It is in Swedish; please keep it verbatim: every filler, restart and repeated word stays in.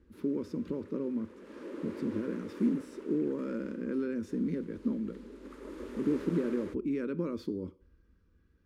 Få som pratar om att något sånt här ens finns och, eller ens är medvetna om det. Och då funderar jag på, är det bara så